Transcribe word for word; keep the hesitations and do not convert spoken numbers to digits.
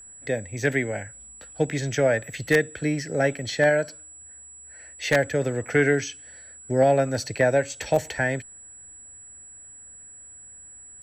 LinkedIn. He's everywhere. Hope you enjoyed. If you did, please like and share it. Share it to other recruiters. We're all in this together. It's tough times.